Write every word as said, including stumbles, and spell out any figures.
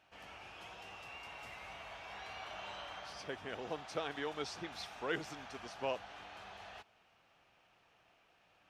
It's taking a long time. He almost seems frozen to the spot.